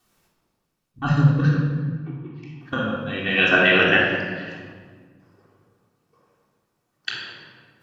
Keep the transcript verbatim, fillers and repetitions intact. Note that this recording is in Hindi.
नहीं नहीं ऐसा नहीं होता है।